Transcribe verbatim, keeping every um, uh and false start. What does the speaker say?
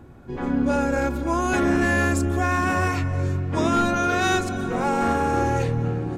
But I've one last cry, one last cry.